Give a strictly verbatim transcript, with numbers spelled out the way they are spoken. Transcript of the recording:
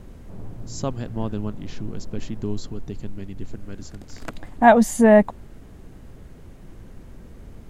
Some had more than one issue, especially those who had taken many different medicines. That was uh,